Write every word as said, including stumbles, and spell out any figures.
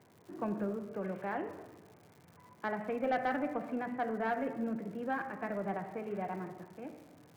con producto local. A las seis de la tarde, cocina saludable y nutritiva a cargo de Araceli y de Ara Martagé.